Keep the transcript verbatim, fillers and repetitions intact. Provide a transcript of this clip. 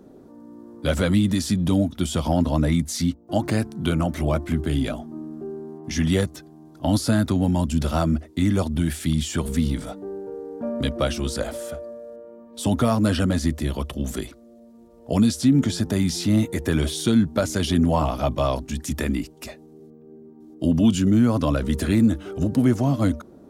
La famille décide donc de se rendre en Haïti en quête d'un emploi plus payant. Juliette, enceinte au moment du drame, et leurs deux filles survivent. Mais pas Joseph. Son corps n'a jamais été retrouvé. On estime que cet Haïtien était le seul passager noir à bord du Titanic. Au bout du mur, dans la vitrine, vous pouvez voir un